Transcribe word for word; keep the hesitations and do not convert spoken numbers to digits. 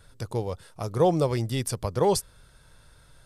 такого огромного индейца-подростка.